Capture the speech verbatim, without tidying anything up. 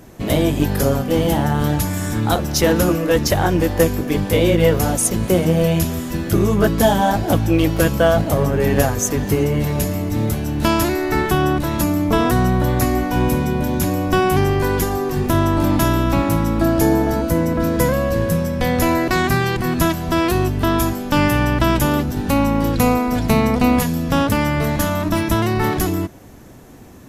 मैं ही खो गया, अब चलूंगा चांद तक भी तेरे वास्ते। तू बता अपनी पता और रास्ते।